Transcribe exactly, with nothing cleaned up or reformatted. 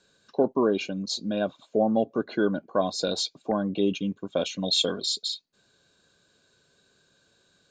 Corporations may have a formal procurement process for engaging professional services.